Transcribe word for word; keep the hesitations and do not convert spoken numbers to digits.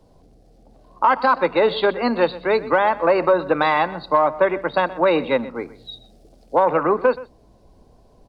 Our topic is, should industry grant labor's demands for a thirty percent wage increase? Walter Rufus.